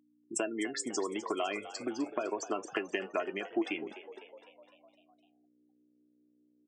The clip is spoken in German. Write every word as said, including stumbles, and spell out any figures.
seinem jüngsten Sohn Nikolai zu Besuch bei Russlands Präsident Wladimir Putin.